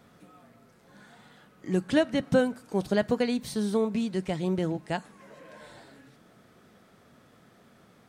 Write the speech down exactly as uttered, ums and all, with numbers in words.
Le club des punks contre l'apocalypse zombie de Karim Berouka.